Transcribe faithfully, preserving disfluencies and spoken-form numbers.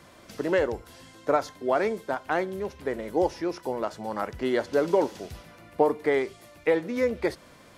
Primero, tras cuarenta años de negocios con las monarquías del Golfo, porque el día en que